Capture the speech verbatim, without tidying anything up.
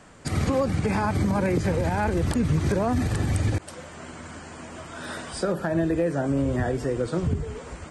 कस्तो देहातमा रहेछ यार यति भित्र। सो फाइनली गाइज हामी आइसकेको छौँ